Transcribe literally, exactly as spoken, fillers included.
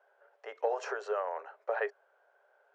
The Ultra Zone by